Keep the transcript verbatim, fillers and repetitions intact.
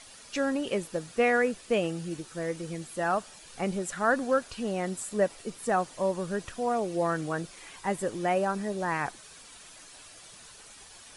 Journey is the very thing, he declared to himself, and his hard-worked hand slipped itself over her toil-worn one as it lay on her lap.